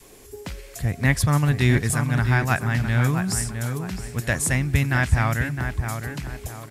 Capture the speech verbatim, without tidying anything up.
Okay, next what I'm going to do is I'm going to highlight my nose with that same Ben Nye powder.